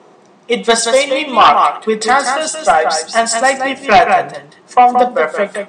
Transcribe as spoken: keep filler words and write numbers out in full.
It was faintly marked with transverse stripes and slightly flattened, formed the perfect